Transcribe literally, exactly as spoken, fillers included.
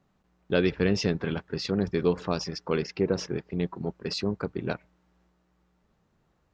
La diferencia entre las presiones de dos fases cualesquiera se define como presión capilar.